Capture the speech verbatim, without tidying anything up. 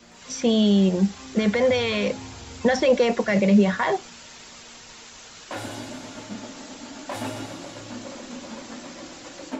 Sí, depende, no sé en qué época querés viajar.